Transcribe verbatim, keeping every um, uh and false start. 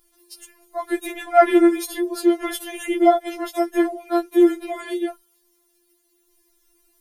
Aunque tiene un área de distribución restringida, es bastante abundante dentro de ella.